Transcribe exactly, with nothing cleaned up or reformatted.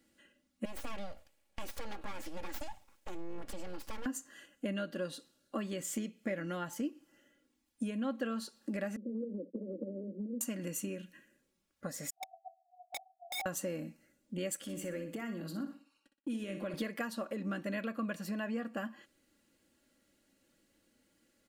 Es decir, esto no puede seguir así en muchísimos temas. En otros, oye, sí, pero no así. Y en otros, gracias a Dios, el decir, pues es hace diez, quince, veinte años, ¿no? Y en cualquier caso, el mantener la conversación abierta